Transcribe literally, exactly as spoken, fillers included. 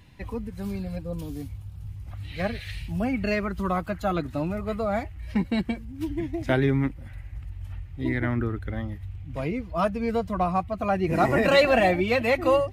खुद जमीन में दोनों दिन यार। मैं ड्राइवर थोड़ा कच्चा लगता हूँ मेरे को तो है। चलिए एक राउंड और करेंगे भाई। आदमी तो थोड़ा हाँ पतला दिख रहा है, ड्राइवर है भी है देखो।